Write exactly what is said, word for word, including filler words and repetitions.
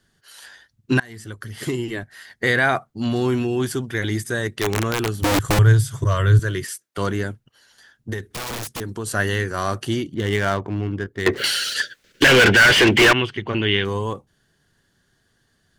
Nadie se lo creía. Era muy, muy surrealista de que uno de los mejores jugadores de la historia de todos los tiempos haya llegado aquí y ha llegado como un D T. La verdad, sentíamos que cuando llegó